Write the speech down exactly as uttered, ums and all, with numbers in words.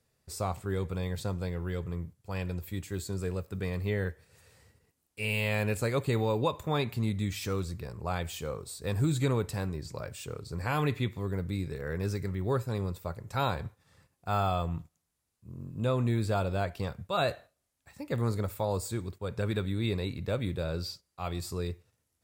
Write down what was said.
a soft reopening or something, a reopening planned in the future as soon as they lift the ban here. And it's like, okay, well, at what point can you do shows again, live shows? And who's going to attend these live shows? And how many people are going to be there? And is it going to be worth anyone's fucking time? Um, no news out of that camp. But I think everyone's going to follow suit with what W W E and A E W does, obviously.